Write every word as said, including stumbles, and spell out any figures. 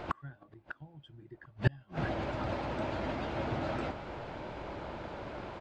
the crowd, he called to me to come down.